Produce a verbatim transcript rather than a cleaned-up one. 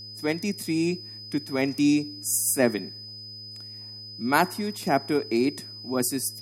twenty-three to twenty-seven. Matthew chapter eight, verses